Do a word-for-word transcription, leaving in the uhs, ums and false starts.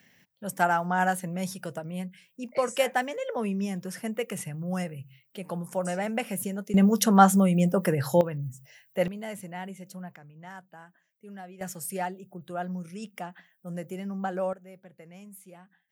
los tarahumaras en México también, y porque Exacto. también el movimiento es gente que se mueve, que conforme va envejeciendo tiene mucho más movimiento que de jóvenes. Termina de cenar y se echa una caminata, tiene una vida social y cultural muy rica, donde tienen un valor de pertenencia,